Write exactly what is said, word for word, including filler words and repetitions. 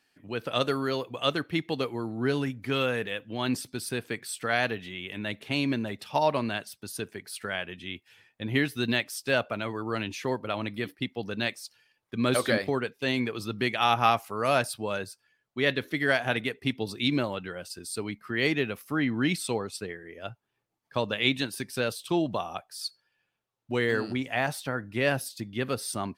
with other real other people that were really good at one specific strategy, and they came and they taught on that specific strategy. And here's the next step. I know we're running short, but I want to give people the next, the most okay. important thing that was the big aha for us was we had to figure out how to get people's email addresses. So we created a free resource area called the Agent Success Toolbox, where mm. we asked our guests to give us something